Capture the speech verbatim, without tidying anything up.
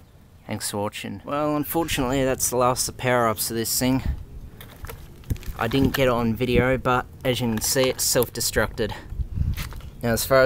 Thanks for watching. Well, unfortunately that's the last of the power-ups of this thing. I didn't get it on video, but as you can see, it's self-destructed. Now as far